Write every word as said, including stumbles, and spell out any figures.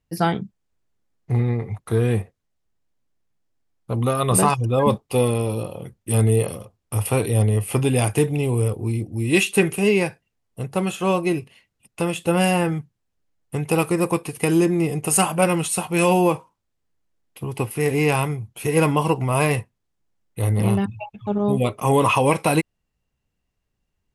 ديزاين. امم اوكي. طب لا، انا بس صاحبي دوت آه، يعني ف- يعني فضل يعاتبني و- وي- ويشتم فيا. انت مش راجل، انت مش تمام، انت لو كده كنت تكلمني، انت صاحبي انا مش صاحبي هو. قلت له طب فيها ايه يا عم، في ايه لما اخرج معاه يعني؟ يا لهوي، يا خراب. هو هو انا حورت عليك؟